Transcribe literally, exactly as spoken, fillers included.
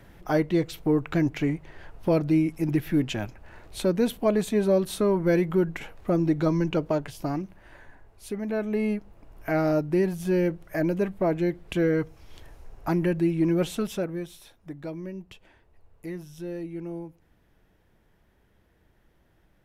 I T export country for the in the future. So this policy is also very good from the government of Pakistan. Similarly, uh, there is a, another project uh, under the universal service. The government is uh, you know